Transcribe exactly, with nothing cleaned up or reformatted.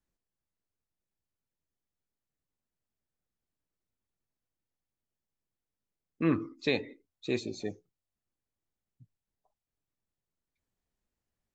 Mm, sì, sì, sì, sì.